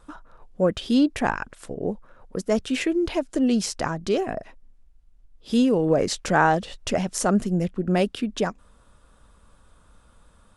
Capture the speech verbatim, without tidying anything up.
What he tried for was that you shouldn't have the least idea. He always tried to have something that would make you jump.